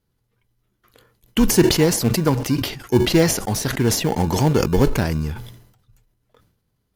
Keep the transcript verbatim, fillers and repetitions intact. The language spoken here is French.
Toutes ces pièces sont identiques aux pièces en circulation en Grande-Bretagne.